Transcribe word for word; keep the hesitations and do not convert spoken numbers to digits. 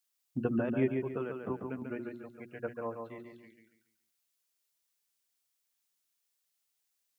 The Marriott Hotel at Brooklyn Bridge is located across J Street.